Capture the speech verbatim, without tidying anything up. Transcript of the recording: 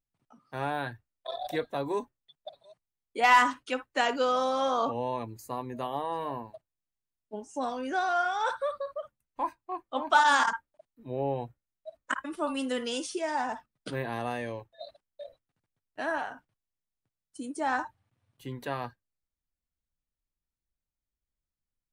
아, 귀엽다고? 야, 귀엽다고. 어, 감사합니다. 감사합니다. 오빠, 뭐, I'm from Indonesia. 네, 알아요. 아, 진짜. 진짜.